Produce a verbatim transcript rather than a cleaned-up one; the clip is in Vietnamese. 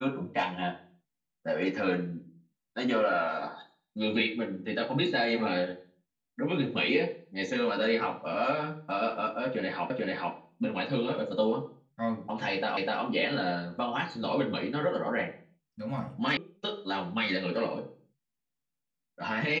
cứ trục trặc ha. Tại vì thường nói vô là người Việt mình thì tao không biết sao, nhưng mà đối với người Mỹ á, ngày xưa mà tao đi học ở ở ở, ở trường đại học ở trường đại học bên ngoại thương á, bên Phật tu á, ừ. ông thầy tao thầy tao ông giảng là văn hóa xin lỗi bên Mỹ nó rất là rõ ràng. Đúng rồi. Mày tức là mày là người có lỗi. Đấy.